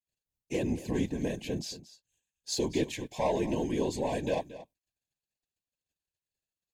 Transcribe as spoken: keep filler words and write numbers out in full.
in three dimensions. So get your polynomials lined up.